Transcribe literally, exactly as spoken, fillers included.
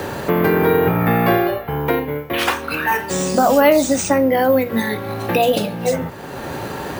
But where does the sun go when the day ends?